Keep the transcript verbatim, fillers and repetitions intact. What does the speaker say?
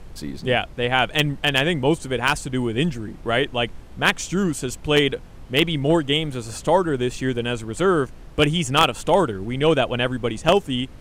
season. Yeah, they have. And and I think most of it has to do with injury, right? Like, Max Strus has played maybe more games as a starter this year than as a reserve, but he's not a starter. We know that when everybody's healthy,